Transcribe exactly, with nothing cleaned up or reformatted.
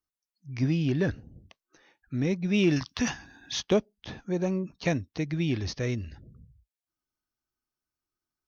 Hvile. Vi hvilte støtt ved den kjente hvilestein.